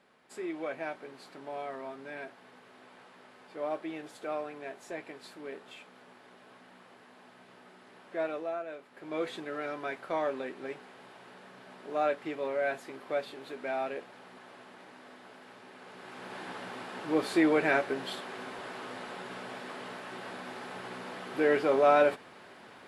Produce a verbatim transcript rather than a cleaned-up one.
See what happens tomorrow on that. So I'll be installing that second switch. Got a lot of commotion around my car lately. A lot of people are asking questions about it. We'll see what happens. There's a lot of